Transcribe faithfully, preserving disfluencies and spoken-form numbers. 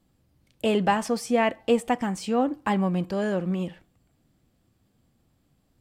él va a asociar esta canción al momento de dormir.